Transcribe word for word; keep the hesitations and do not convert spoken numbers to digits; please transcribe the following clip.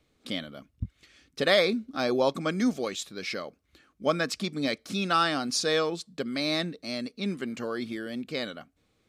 Canada. Today, I welcome a new voice to the show, one that's keeping a keen eye on sales, demand, and inventory here in Canada.